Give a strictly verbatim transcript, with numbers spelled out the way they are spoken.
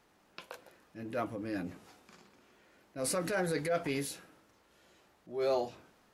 and dump them in. Now sometimes the guppies will